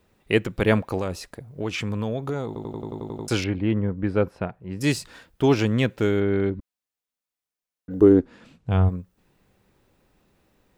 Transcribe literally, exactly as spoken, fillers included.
Это прям классика. Очень много, к сожалению, без отца. И здесь тоже нет, э, как бы, ам